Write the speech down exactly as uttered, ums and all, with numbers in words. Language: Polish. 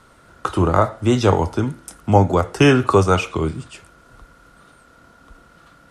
która, wiedział o tym, mogła tylko zaszkodzić.